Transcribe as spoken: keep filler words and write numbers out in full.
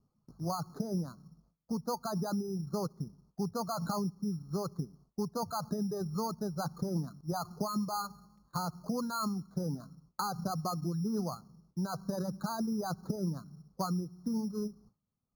wa Kenya, kutoka jamii zote, kutoka kaunti zote, kutoka pembe zote za Kenya, ya kwamba hakuna Mkenya atabaguliwa na serikali ya Kenya kwa misingi